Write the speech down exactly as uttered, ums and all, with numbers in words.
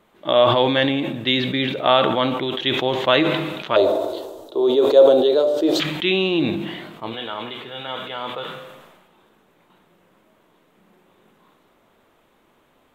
uh, how many these beads are one two three four five five, तो ये क्या बन जाएगा फिफ्टीन। हमने नाम लिख लेना अब यहाँ पर।